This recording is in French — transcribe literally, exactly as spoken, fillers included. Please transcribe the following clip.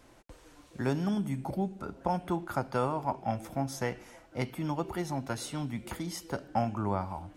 Le nom du groupe Pantocrator en français est une représentation du Christ en gloire.